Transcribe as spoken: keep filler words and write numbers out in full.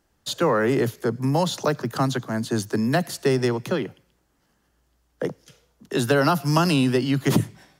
story if the most likely consequence is the next day they will kill you? Like, is there enough money that you could